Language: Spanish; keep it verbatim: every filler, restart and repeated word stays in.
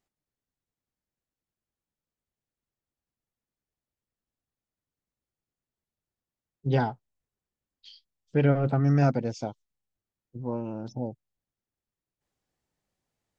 Ya, pero también me da pereza. Pues, oh,